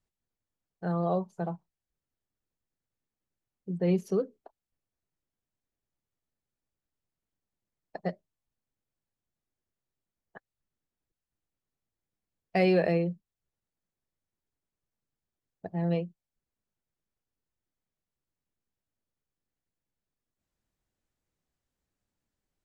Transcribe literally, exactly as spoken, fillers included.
اه اه بصراحة. زي الصوت. آه، ايوه ايوه. فاهمك.